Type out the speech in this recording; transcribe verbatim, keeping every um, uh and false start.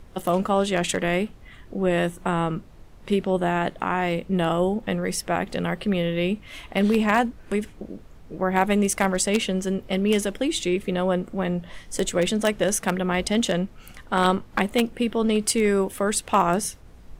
phone calls yesterday with um, people that I know and respect in our community, and we had we've we're having these conversations, and, and me as a police chief, you know, when when situations like this come to my attention, um, I think people need to first pause